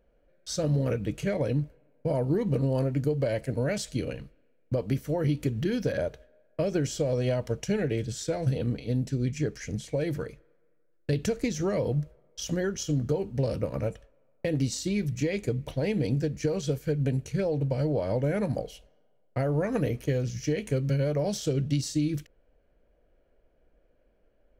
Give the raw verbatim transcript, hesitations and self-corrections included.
Some wanted to kill him, while Reuben wanted to go back and rescue him. But before he could do that, others saw the opportunity to sell him into Egyptian slavery. They took his robe, smeared some goat blood on it, and deceived Jacob, claiming that Joseph had been killed by wild animals. Ironic, as Jacob had also deceived